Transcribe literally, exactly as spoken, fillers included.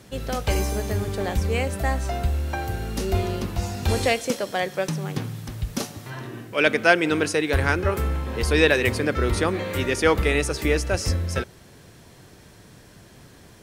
Que disfruten mucho las fiestas y mucho éxito para el próximo año. Hola, ¿qué tal? Mi nombre es Eric Alejandro, soy de la dirección de producción y deseo que en estas fiestas se